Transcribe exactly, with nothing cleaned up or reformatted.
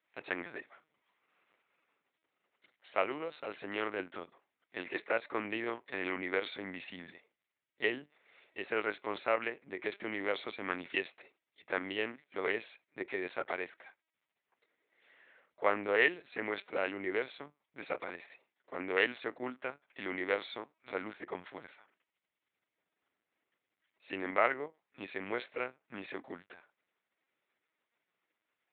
a Changadeva. Saludos al Señor del todo, el que está escondido en el universo invisible. Él es el responsable de que este universo se manifieste, y también lo es de que desaparezca. Cuando Él se muestra al universo, desaparece. Cuando Él se oculta, el universo reluce con fuerza. Sin embargo, ni se muestra ni se oculta.